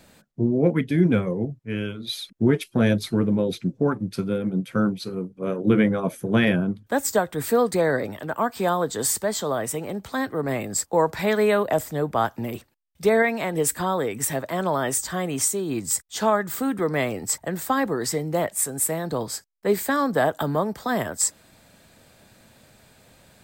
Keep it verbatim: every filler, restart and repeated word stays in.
What we do know is which plants were the most important to them in terms of uh, living off the land. That's Doctor Phil Daring, an archaeologist specializing in plant remains, or paleoethnobotany. Daring and his colleagues have analyzed tiny seeds, charred food remains, and fibers in nets and sandals. They found that among plants,